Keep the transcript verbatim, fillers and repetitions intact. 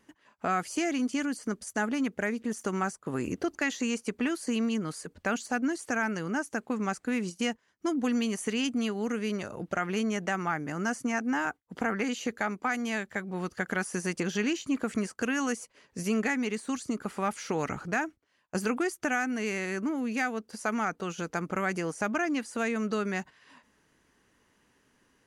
все ориентируются на постановление правительства Москвы. И тут, конечно, есть и плюсы, и минусы, потому что, с одной стороны, у нас такой в Москве везде, ну, более-менее средний уровень управления домами. У нас ни одна управляющая компания, как бы вот как раз из этих жилищников, не скрылась с деньгами ресурсников в офшорах, да? А с другой стороны, ну, я вот сама тоже там проводила собрание в своем доме,